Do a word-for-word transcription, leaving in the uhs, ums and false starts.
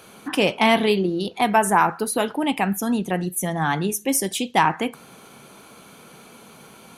Anche Henry Lee è basato su alcune canzoni tradizionali spesso citate